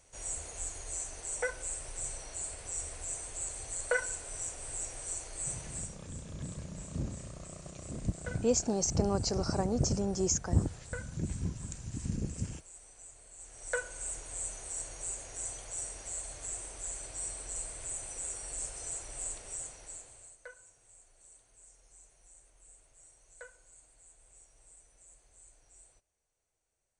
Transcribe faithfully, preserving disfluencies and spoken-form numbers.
Песня из кино «Телохранитель», индийская.